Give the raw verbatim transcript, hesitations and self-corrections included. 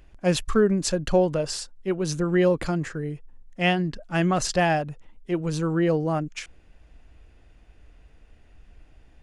As Prudence had told us, it was the real country, and, I must add, it was a real lunch.